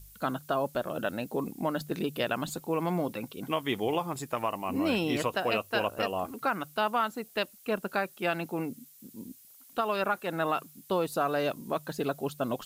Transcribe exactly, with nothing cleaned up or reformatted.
kannattaa operoida, niin kuin monesti liike-elämässä kuulemma muutenkin. No vivullahan sitä varmaan noin niin, isot että, pojat että, tuolla pelaa. Kannattaa vaan sitten kerta kaikkiaan niin kuin taloja rakennella toisaalle ja vaikka sillä kustannuksella,